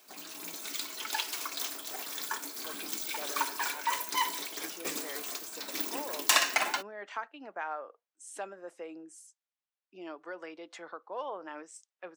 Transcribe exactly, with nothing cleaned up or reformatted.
working together in a packet into a very specific goal. And we were talking about some of the things, you know, related to her goal. And I was, I was